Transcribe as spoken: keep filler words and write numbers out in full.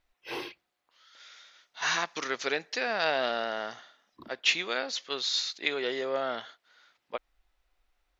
Ah, pues referente a, a Chivas, pues digo, ya lleva